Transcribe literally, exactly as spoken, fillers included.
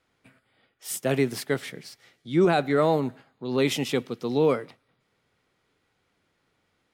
Study the scriptures. You have your own relationship with the Lord.